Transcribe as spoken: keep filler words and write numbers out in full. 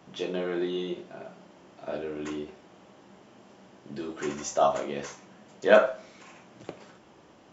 generally uh, I don't really do crazy stuff, I guess. Yep.